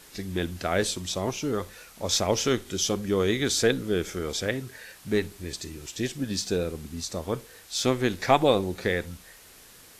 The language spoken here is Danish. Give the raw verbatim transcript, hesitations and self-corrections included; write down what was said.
mellem dig som sagsøger og sagsøgte, som jo ikke selv vil føre sagen, men hvis det er Justitsministeriet og ministeren, så vil kammeradvokaten